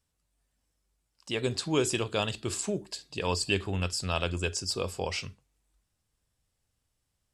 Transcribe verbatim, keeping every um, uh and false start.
Die Agentur ist jedoch gar nicht befugt, die Auswirkungen nationaler Gesetze zu erforschen.